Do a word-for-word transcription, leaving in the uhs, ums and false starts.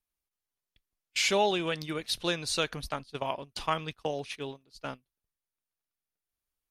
Surely when you explain the circumstances of our untimely call she'll understand.